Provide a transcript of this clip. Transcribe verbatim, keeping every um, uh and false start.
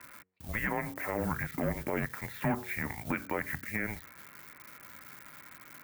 Leon Power is owned by a consortium led by Japan's